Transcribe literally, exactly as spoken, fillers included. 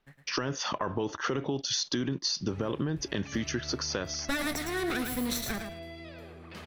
Strength are both critical to students' development and future success. By the time I finished up...